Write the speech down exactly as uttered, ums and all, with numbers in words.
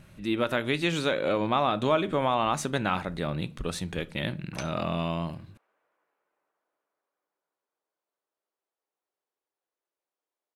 Iba tak viete, že mala, Dua Lipa mala na sebe náhrdelník, prosím pekne. Uh...